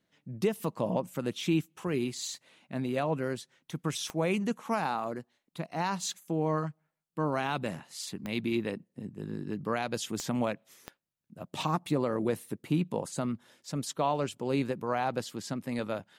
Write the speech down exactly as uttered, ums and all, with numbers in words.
difficult for the chief priests and the elders to persuade the crowd to ask for Barabbas. It may be that, that Barabbas was somewhat popular with the people. Some some scholars believe that Barabbas was something of a